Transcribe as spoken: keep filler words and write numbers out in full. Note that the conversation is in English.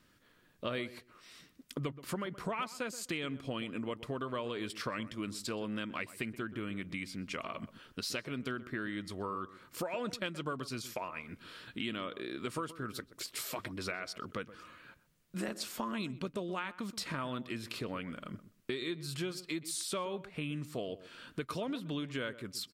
Like, the, from a process standpoint and what Tortorella is trying to instill in them, I think they're doing a decent job. The second and third periods were, for all intents and purposes, fine. You know, the first period was a fucking disaster, but that's fine. But the lack of talent is killing them. It's just, it's so painful. The Columbus Blue Jackets